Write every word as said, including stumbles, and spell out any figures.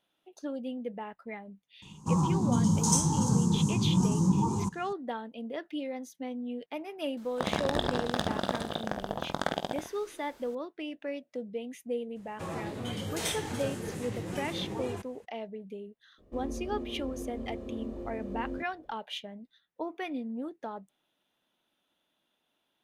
including the background. If you want a new image each day, scroll down in the Appearance menu and enable Show Daily Background Image. This will set the wallpaper to Bing's daily background, which updates with a fresh photo every day. Once you have chosen a theme or a background option, open a new tab